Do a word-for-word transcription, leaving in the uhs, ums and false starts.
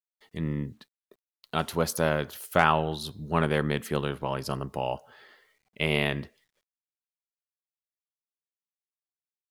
and Atuesta fouls one of their midfielders while he's on the ball. And